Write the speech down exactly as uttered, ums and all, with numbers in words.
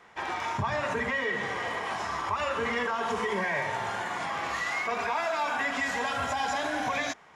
Fire brigade fire brigade आ चुकी है। तत्काल आप देखिए जिला प्रशासन पुलिस